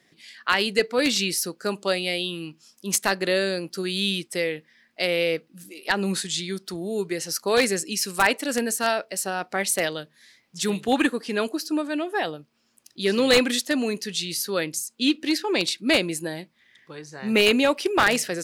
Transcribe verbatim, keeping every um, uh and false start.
Aí, depois disso, campanha em Instagram, Twitter, é, anúncio de YouTube, essas coisas, isso vai trazendo essa, essa parcela de um público que não costuma ver novela. E eu não lembro de ter muito disso antes. E, principalmente, memes, né? Pois é. Meme é o que mais faz